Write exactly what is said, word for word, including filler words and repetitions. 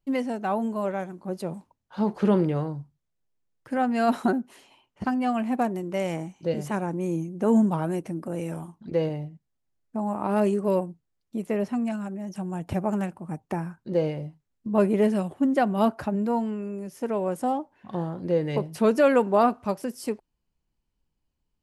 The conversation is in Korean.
에서 나온 거라는 거죠. 아, 그럼요. 그러면 상영을 해봤는데 이 네, 사람이 너무 마음에 든 거예요. 네, 영어, 아, 이거 이대로 상영하면 정말 대박 날 것 같다. 네. 막 이래서 혼자 막 감동스러워서 어, 막 네네. 저절로 막 박수치고